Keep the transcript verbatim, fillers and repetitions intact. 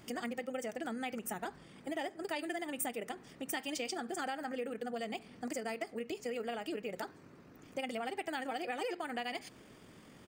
അണ്ടിപ്പരിപ്പും കൂടെ ചേർത്തിട്ട് നന്നായിട്ട് മിക്സ് ആക്കാം. എന്നിട്ട് അത് നമുക്ക് കൈകൊണ്ട് തന്നെ മിക്സ് ആക്കി എടുക്കാം. മിക്സ് ആക്കിയതിന് ശേഷം നമുക്ക് സാധാരണ നമ്മൾ ലഡു ഉരുട്ടുന്ന പോലെ തന്നെ നമുക്ക് ചെറുതായിട്ട് ഉരുട്ടി ചെറിയ ഉരുളകളാക്കി ഉരുട്ടിയെടുക്കാം. ഇത് കണ്ടില്ലേ, വളരെ പെട്ടെന്നാണ്, വളരെ വളരെ എളുപ്പമാണ് ഉണ്ടാക്കാൻ.